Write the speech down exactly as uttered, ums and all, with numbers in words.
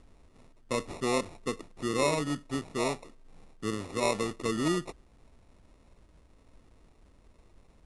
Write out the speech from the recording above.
Так что, так спирали песок, ржавый колючий.